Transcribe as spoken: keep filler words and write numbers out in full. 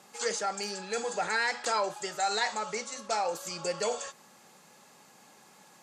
Fresh, I mean limos behind coffins. I like my bitches bossy, but don't